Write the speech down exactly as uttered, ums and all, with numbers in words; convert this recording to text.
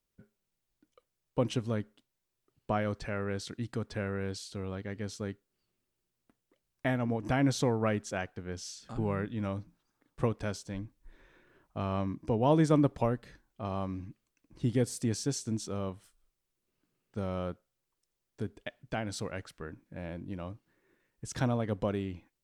bunch of like bioterrorists or eco-terrorists or like I guess like animal dinosaur rights activists uh-huh. who are, you know, protesting. Um, but while he's on the park, um, he gets the assistance of the the dinosaur expert, and you know, it's kind of like a buddy